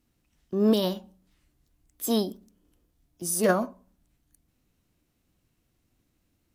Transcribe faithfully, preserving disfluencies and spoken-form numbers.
ме, ти, зьо.